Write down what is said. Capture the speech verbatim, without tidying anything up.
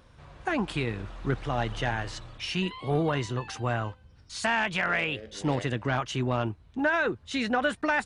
Thank you, replied Jazz. She always looks well. Surgery, snorted a grouchy one. No, she's not as plastic.